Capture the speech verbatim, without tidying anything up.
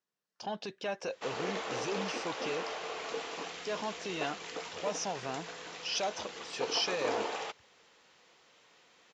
trente-quatre rue Zélie Fauquet, quarante et un, trois cent vingt, Châtres-sur-Cher